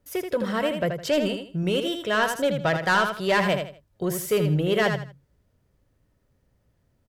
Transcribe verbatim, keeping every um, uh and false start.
से तुम्हारे बच्चे ने मेरी क्लास में बर्ताव किया है, उससे मेरा